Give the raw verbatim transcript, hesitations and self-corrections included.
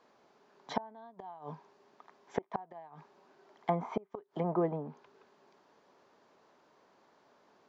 Chana Dal, Fritada, and Seafood Linguine.